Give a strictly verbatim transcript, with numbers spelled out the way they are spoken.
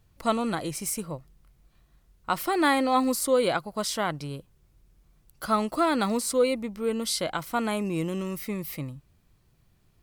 pono na esisi hɔ. Afanan no ahosuo yɛ akokɔsradeɛ. Kanko a n'ahosuo yɛ bibire no hyɛ afanan mmienu no mfimfini.